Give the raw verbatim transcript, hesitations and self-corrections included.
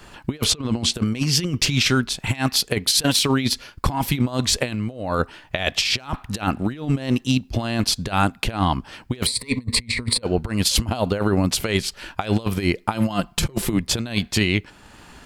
We have some of the most amazing t-shirts, hats, accessories, coffee mugs, and more at shop dot real men eat plants dot com. We have statement t-shirts that will bring a smile to everyone's face. I love the I want tofu tonight tee.